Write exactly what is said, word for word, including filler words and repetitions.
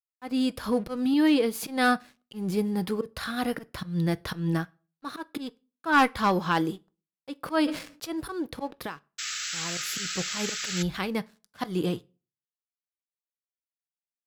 ꯒꯥꯔꯤ ꯊꯧꯕ ꯃꯤꯑꯣꯏ ꯑꯁꯤꯅ ꯏꯟꯖꯤꯟ ꯑꯗꯨ ꯊꯥꯔꯒ ꯊꯝꯅ ꯊꯝꯅ ꯃꯍꯥꯛꯀꯤ ꯀꯥꯔ ꯊꯥꯎ ꯍꯥꯜꯂꯤ꯫ ꯑꯩꯈꯣꯏ ꯆꯦꯟꯐꯝ ꯊꯣꯛꯇ꯭ꯔꯥ? ꯀꯥꯔ ꯑꯁꯤ ꯄꯣꯈꯥꯏꯔꯛꯀꯅꯤ ꯍꯥꯏꯅ ꯈꯜꯂꯤ ꯑꯩ꯫